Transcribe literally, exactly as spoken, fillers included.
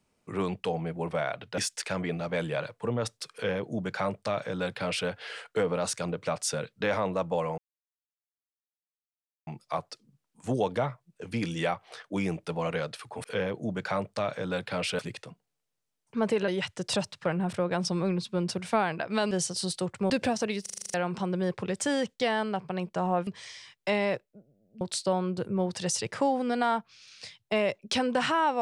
runt om i vår värld där visst kan vinna väljare på de mest eh, obekanta eller kanske överraskande platser. Det handlar bara om att våga, vilja och inte vara rädd för eh, obekanta eller kanske konflikten. Matilda är jättetrött på den här frågan som ungdomsförbundsordförande, men visat så stort mot. Du pratade ju tidigare om pandemipolitiken, att man inte har eh, motstånd mot restriktionerna. Eh, kan det här vara